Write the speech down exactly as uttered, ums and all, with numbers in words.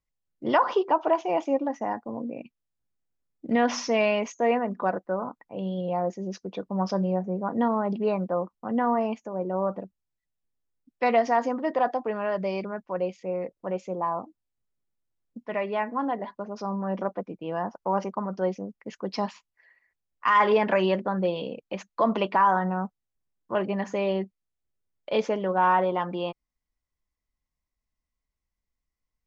lógica, por así decirlo, o sea, como que, no sé, estoy en el cuarto y a veces escucho como sonidos y digo, no, el viento, o no esto o el otro. Pero, o sea, siempre trato primero de irme por ese, por ese lado. Pero ya cuando las cosas son muy repetitivas, o así como tú dices, que escuchas a alguien reír donde es complicado, ¿no? Porque no sé, es el lugar, el ambiente.